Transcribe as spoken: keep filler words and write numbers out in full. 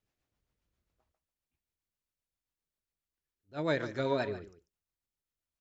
Давай разговаривать.